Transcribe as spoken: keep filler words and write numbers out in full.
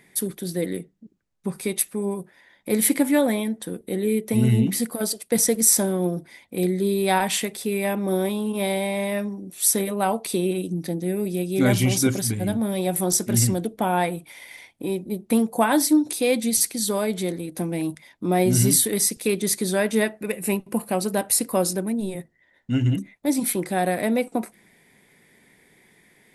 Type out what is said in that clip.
surtos dele. Porque, tipo, ele fica violento, ele tem Uhum. psicose de perseguição, ele acha que a mãe é sei lá o quê, entendeu? E aí ele Agente da avança pra cima da F B I. mãe, avança pra cima Uhum. do pai. E, e tem quase um quê de esquizoide ali também. Mas Uhum. isso, esse quê de esquizoide é- vem por causa da psicose da mania. Uhum. Mas enfim, cara, é meio